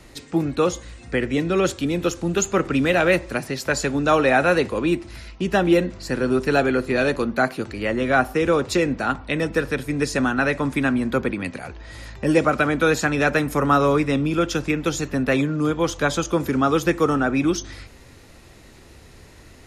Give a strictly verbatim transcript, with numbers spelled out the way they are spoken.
puntos, perdiendo los quinientos puntos por primera vez tras esta segunda oleada de COVID, y también se reduce la velocidad de contagio, que ya llega a cero coma ochenta en el tercer fin de semana de confinamiento perimetral. El Departamento de Sanidad ha informado hoy de mil ochocientos setenta y uno nuevos casos confirmados de coronavirus